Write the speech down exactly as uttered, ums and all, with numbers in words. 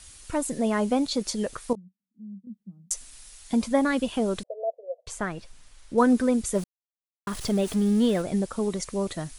Presently I ventured to look forward, and then I beheld the loveliest sight, one glimpse of enough to make me kneel in the coldest water.